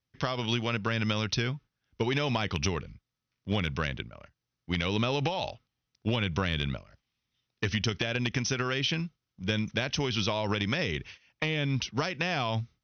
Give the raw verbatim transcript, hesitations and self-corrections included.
probably wanted Brandon Miller too. But we know Michael Jordan wanted Brandon Miller. We know LaMelo Ball wanted Brandon Miller. If you took that into consideration, then that choice was already made. And right now,